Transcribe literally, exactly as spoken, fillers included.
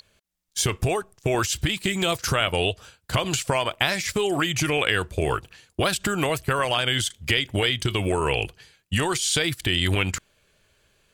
Support for Speaking of Travel comes from Asheville Regional Airport, Western North Carolina's gateway to the world. Your safety when